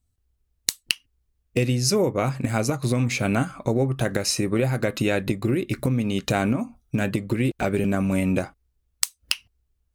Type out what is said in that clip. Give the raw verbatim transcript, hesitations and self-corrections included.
Erizooba nihaza kuza omushana oba obutagasi buri hagati ya diguri ikumi n'itaano na diguri abiri na mwenda.